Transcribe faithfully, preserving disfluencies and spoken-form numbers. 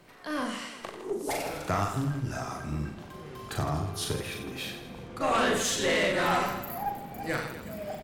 Darin lagen tatsächlich Golfschläger. Ja.